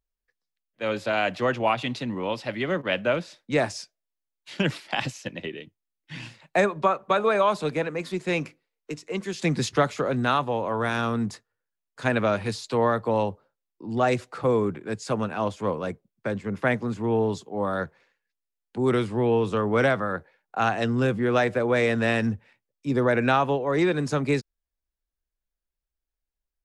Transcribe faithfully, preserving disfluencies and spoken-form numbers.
those uh, George Washington rules. Have you ever read those? Yes. They're fascinating. And, but by the way, also, again, it makes me think it's interesting to structure a novel around kind of a historical life code that someone else wrote, like Benjamin Franklin's rules or Buddha's rules or whatever, uh, and live your life that way, and then either write a novel or even in some cases